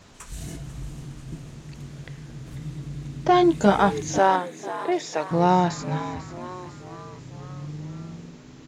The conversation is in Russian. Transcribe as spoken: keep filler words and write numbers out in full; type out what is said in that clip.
танька овца ты согласна